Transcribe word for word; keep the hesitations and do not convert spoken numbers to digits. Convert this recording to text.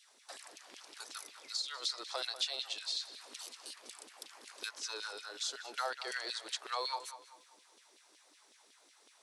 that the, the surface of the planet changes. That uh, there are certain dark areas which grow,